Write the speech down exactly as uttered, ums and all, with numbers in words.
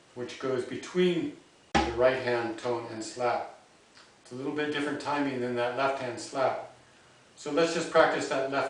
which goes between the right hand tone and slap. It's a little bit different timing than that left hand slap. So let's just practice that left